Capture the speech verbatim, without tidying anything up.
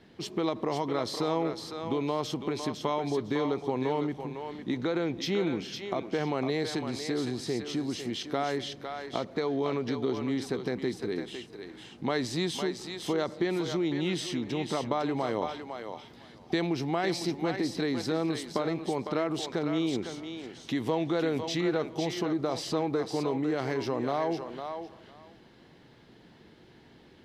pela prorrogação do nosso principal modelo econômico e garantimos a permanência de seus incentivos fiscais até o ano de dois mil e setenta e três. Mas isso foi apenas o início de um trabalho maior. Temos mais cinquenta e três anos para encontrar os caminhos que vão garantir a consolidação da economia regional